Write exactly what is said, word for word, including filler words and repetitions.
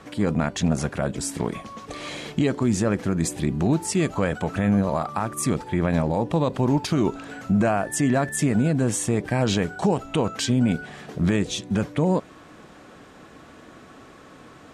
od načina za krađu struje. Iako iz elektrodistribucije, koja je pokrenula akciju otkrivanja lopova, poručuju da cilj akcije nije da se kaže ko to čini, već da to